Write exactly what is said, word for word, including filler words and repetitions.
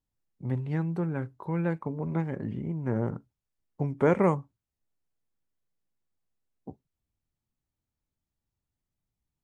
Meneando la cola como una gallina. ¿Un perro?